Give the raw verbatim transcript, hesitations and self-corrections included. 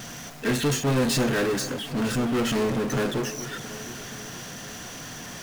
Estos pueden ser realistas, un ejemplo son los retratos